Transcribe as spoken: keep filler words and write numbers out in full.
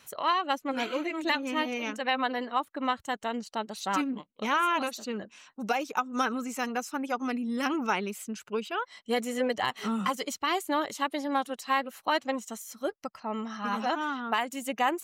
das Ohr, was man dann umgeklappt ja, hat. Ja, ja. Und wenn man dann aufgemacht hat, dann stand das Stimmt. Ja, das, das stimmt. Drin. Wobei ich auch immer, muss ich sagen, das fand ich auch immer die langweiligsten Sprüche. Ja, diese mit, oh. also ich weiß noch, ich habe mich immer total gefreut, wenn ich das zurückbekommen habe, ja. weil diese ganz